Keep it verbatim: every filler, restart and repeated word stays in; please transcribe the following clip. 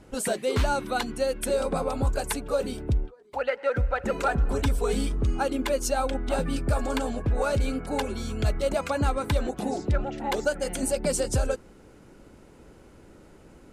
Lusa they love and dete baba moka tikoli. Kulete olupate pat kuli foi. Alimpecha upya bika mono mukuwali nkuli. Ngateli apana bafye muku. Oda tetinse keshe chalo.